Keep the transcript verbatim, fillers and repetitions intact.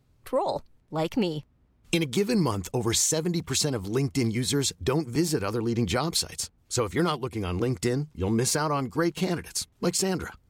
troll, like me. In a given month, over seventy percent of LinkedIn users don't visit other leading job sites. So if you're not looking on LinkedIn, you'll miss out on great candidates like Sandra.